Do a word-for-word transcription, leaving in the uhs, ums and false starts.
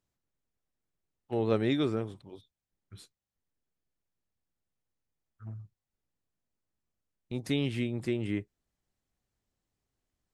Com os amigos, né? Os- os- Entendi, entendi.